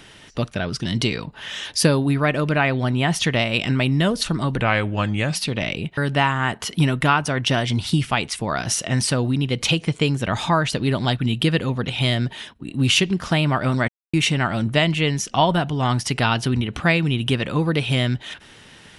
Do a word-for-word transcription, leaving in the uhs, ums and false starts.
book that I was going to do. So we read Obadiah one yesterday, and my notes from Obadiah one yesterday are that, you know, God's our judge and he fights for us. And so we need to take the things that are harsh that we don't like, we need to give it over to him. We, we shouldn't claim our own retribution, our own vengeance. All that belongs to God. So we need to pray. We need to give it over to him.